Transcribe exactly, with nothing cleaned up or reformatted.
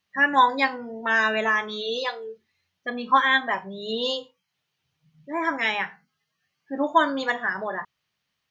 ถ้าน้องยังมาเวลานี้ยังจะมีข้ออ้างแบบนี้ให้ทำไงอ่ะคือทุกคนมีปัญหาหมดอ่ะ